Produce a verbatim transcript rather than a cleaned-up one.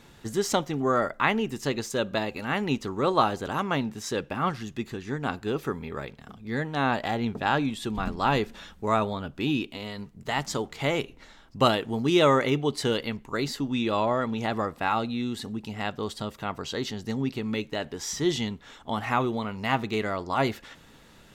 Is this something where I need to take a step back and I need to realize that I might need to set boundaries because you're not good for me right now? You're not adding value to my life where I want to be, and that's okay. But when we are able to embrace who we are and we have our values and we can have those tough conversations, then we can make that decision on how we want to navigate our life.